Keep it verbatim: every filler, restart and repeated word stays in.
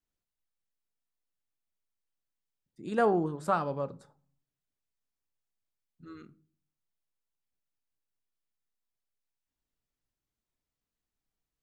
تقيلة وصعبة برضه. مم.